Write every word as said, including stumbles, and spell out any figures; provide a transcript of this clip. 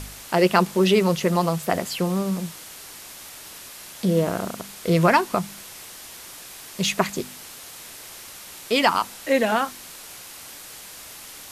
avec un projet éventuellement d'installation. Et, euh, et voilà, quoi. Et je suis partie. Et là... Et là